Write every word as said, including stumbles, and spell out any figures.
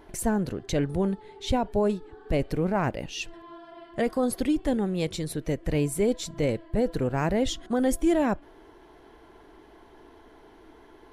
Alexandru cel Bun și apoi Petru Rareș. Reconstruită în o mie cinci sute treizeci de Petru Rareș, mănăstirea